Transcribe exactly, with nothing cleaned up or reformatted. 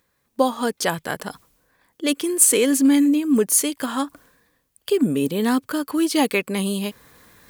بہت چاہتا تھا لیکن سیلز مین نے مجھ سے کہا کہ میرے ناپ کا کوئی جیکٹ نہیں ہے۔